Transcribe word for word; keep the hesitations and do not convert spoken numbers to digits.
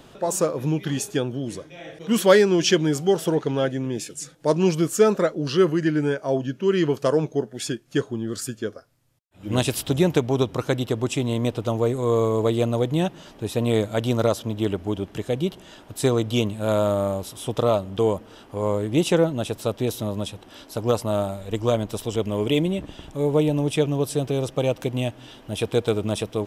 запаса внутри стен вуза. Плюс военный учебный сбор сроком на один месяц. Под нужды центра уже выделены аудитории во втором корпусе техуниверситета. Значит, студенты будут проходить обучение методом военного дня, то есть они один раз в неделю будут приходить, целый день э, с утра до э, вечера, значит, соответственно, значит, согласно регламенту служебного времени военно-учебного центра и распорядка дня, значит, это, значит,